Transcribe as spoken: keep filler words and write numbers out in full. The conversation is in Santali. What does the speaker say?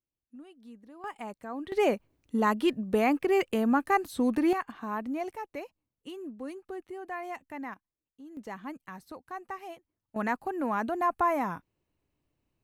ᱱᱩᱭ ᱜᱤᱫᱽᱨᱟᱹᱣᱟᱜ ᱮᱠᱟᱣᱩᱱᱴ ᱨᱮ ᱞᱟᱹᱜᱤᱫ ᱵᱮᱝᱠ ᱨᱮ ᱮᱢᱟᱠᱟᱱ ᱥᱩᱫᱽ ᱨᱮᱭᱟᱜ ᱦᱟᱨ ᱧᱮᱞ ᱠᱟᱛᱮ ᱤᱧ ᱵᱟᱹᱧ ᱯᱟᱹᱛᱭᱟᱹᱣ ᱫᱟᱲᱮᱭᱟᱜ ᱠᱟᱱᱟ ! ᱤᱧ ᱡᱟᱦᱟᱸᱧ ᱟᱥᱚᱜ ᱠᱟᱱ ᱛᱟᱦᱮᱸᱫ ᱚᱱᱟ ᱠᱷᱚᱱ ᱱᱚᱶᱟ ᱫᱚ ᱱᱟᱯᱟᱭᱟ ᱾